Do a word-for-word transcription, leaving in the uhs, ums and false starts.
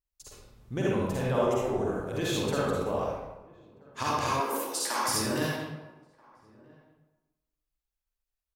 Minimum ten dollars per order. Additional terms apply. How powerful is Cox Internet?